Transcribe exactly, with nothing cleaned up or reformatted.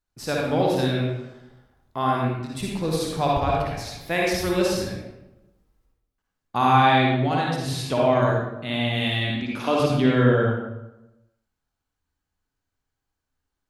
Seth Moulton on the Too Close to Call podcast. Thanks for listening. I wanted to start, and because of your